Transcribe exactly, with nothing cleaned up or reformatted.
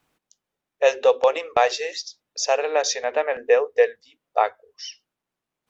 El topònim Bages s'ha relacionat amb el déu del vi Bacus.